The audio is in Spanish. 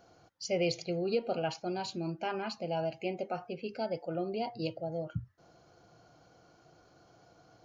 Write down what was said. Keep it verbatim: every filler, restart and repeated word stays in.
Se distribuye por las zonas montanas de la vertiente pacífica de Colombia y Ecuador.